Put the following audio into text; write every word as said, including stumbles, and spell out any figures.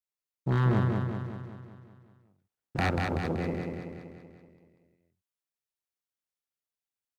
うん。なるほどね。